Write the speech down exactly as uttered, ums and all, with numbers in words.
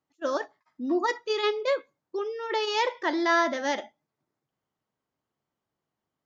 மற்றோர் முகத்திரண்டு புண்ணுடையர் கல்லாதவர்.